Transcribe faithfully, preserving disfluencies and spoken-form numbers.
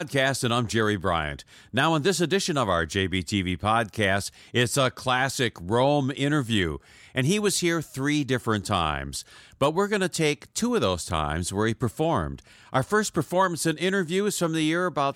Podcast, and I'm Jerry Bryant. Now, in this edition of our J B T V podcast, it's a classic Rome interview, and he was here three different times. But we're going to take two of those times where he performed. Our first performance and interview is from the year about